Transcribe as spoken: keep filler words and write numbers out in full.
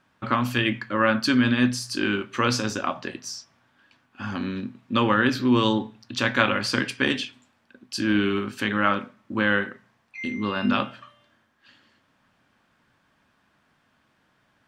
config around two minutes to process the updates. Um, no worries, we will check out our search page to figure out where it will end up.